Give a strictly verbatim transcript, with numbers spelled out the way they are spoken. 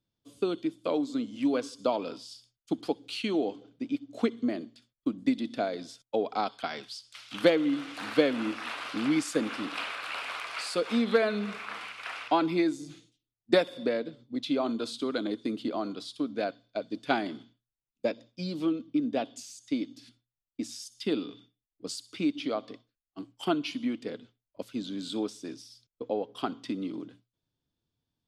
thirty thousand U S dollars to procure the equipment to digitize our archives very, very recently. So even on his deathbed, which he understood, and I think he understood that at the time, that even in that state, he still was patriotic and contributed of his resources to our continued